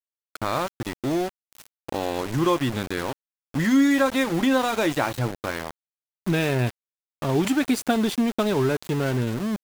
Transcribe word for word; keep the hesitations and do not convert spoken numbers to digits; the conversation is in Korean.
그리고 어, 유럽이 있는데요. 유일하게 우리나라가 이제 아시아 국가예요. 네. 어, 우즈베키스탄도 십육 강에 올랐지만은